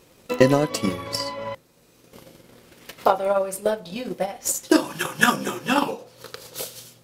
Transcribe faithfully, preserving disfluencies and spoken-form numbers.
in our tears. Father always loved you best. No, no, no, no, no.